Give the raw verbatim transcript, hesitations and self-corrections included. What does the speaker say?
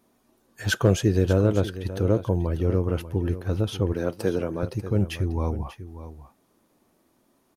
Es considerada la escritora con mayor obras publicadas sobre arte dramático en Chihuahua.